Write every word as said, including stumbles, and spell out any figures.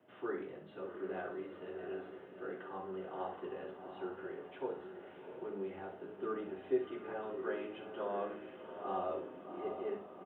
free, and so for that reason it is very commonly opted as the surgery of choice. When we have the thirty to fifty pound range of dog, uh, it, it